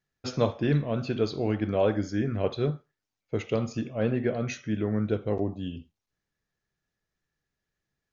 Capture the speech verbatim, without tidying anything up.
Erst nachdem Antje das Original gesehen hatte, verstand sie einige Anspielungen der Parodie.